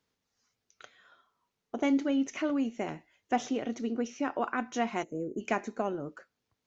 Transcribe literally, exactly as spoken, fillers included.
Oedd e'n dweud celwyddau, felly rydw i'n gweithio o adre heddiw i gadw golwg.